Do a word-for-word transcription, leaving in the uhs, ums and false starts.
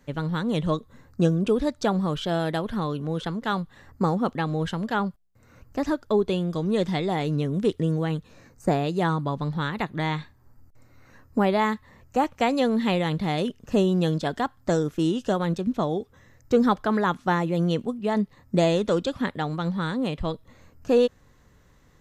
văn hóa nghệ thuật, những chú thích trong hồ sơ đấu thầu mua sắm công, mẫu hợp đồng mua sắm công. Cách thức ưu tiên cũng như thể lệ những việc liên quan sẽ do Bộ Văn hóa đặt ra. Ngoài ra, các cá nhân hay đoàn thể khi nhận trợ cấp từ phía cơ quan chính phủ, trường học công lập và doanh nghiệp quốc doanh để tổ chức hoạt động văn hóa nghệ thuật, khi